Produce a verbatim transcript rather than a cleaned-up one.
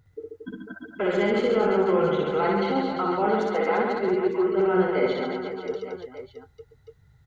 Presència de rodons i planxes amb vores tallats que dificulten la neteja.